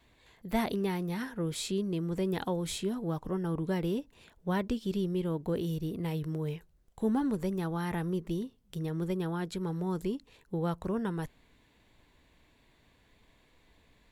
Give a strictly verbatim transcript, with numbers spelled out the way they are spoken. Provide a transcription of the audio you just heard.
Thaa inyanya rũcinĩ mũthenya o ũcio gwakorwo na ũrugarĩ wa digirii mĩrongo ĩrĩ na ĩmwe. Kuma mũthenya wa aramithi nginya mũthenya wa jumamothi gũgakorwo na